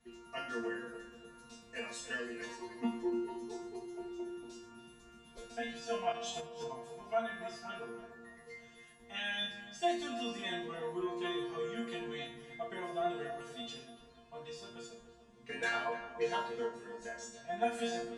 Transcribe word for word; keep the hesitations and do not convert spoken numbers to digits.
underwear in Australia. Thank you so much, Doctor Bob, for providing this underwear. And stay tuned till the end where we will tell you how you can win a pair of underwear we featured on this episode. Okay, now we have to go through the test. Enough is enough.